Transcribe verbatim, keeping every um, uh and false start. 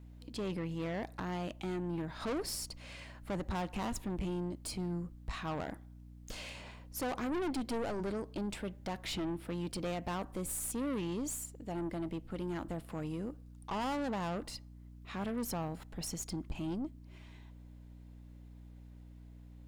Jager here. I am your host for the podcast From Pain to Power. So I wanted to do a little introduction for you today about this series that I'm going to be putting out there for you, all about how to resolve persistent pain,